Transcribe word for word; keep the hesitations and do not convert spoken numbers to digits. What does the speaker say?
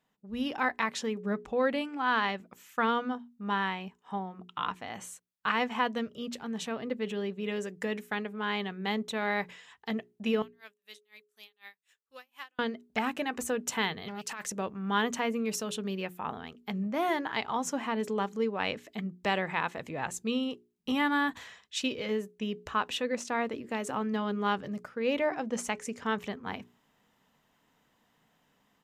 We are actually reporting live from my home office. I've had them each on the show individually. Vito is a good friend of mine, a mentor, and the owner of the Visionary Planner, who I had on back in episode ten, and we talked about monetizing your social media following. And then I also had his lovely wife and better half, if you ask me, Anna. She is the pop sugar star that you guys all know and love and the creator of The Sexy Confident Life.